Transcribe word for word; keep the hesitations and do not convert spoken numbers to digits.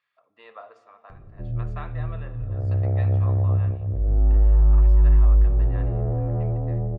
دي بقى لسه ما اتعلمتهاش، بس عندي أمل ال الصيف الجاي إن شاء الله يعني آآ أروح سباحة وأكمّل يعني التمرين بتاعي.